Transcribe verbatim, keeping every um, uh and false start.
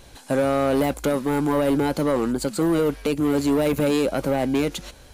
र ल्यापटपमा मोबाइलमा अथवा भन्न सक्छौं यो टेक्नोलोजी वाइफाई अथवा नेट